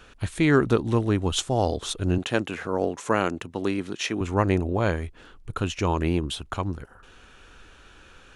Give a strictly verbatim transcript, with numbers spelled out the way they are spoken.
I fear that Lily was false and intended her old friend to believe that she was running away because John Eames had come there.